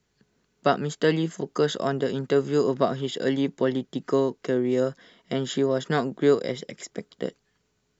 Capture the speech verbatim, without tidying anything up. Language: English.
but Mister lee focused on the interview about his early political career and she was not grilled as expected